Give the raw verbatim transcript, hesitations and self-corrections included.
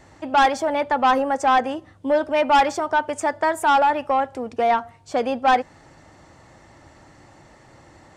बारिशों ने तबाही मचा दी। मुल्क में बारिशों का पिछहत्तर साल रिकॉर्ड टूट गया। शदीद बारिश